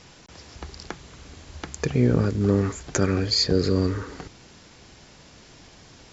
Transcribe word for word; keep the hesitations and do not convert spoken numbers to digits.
три в одном второй сезон